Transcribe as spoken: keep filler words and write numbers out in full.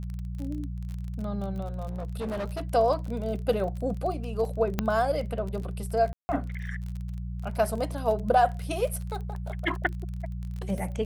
No, no, no, no, no. Primero que todo, me preocupo y digo, jue madre, pero yo, ¿por qué estoy acá? ¿Acaso me trajo Brad Pitt? ¿Será que